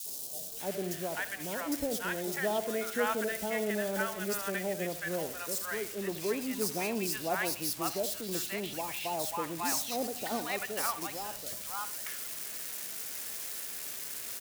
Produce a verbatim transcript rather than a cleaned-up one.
I've been dropping, I've been not dropping, intentionally, not dropping it, kicking it, pounding on it, and it's been holding up great. That's great. And the way we design these levels is there's actually machine block files, so when you slam it down like this, you drop it.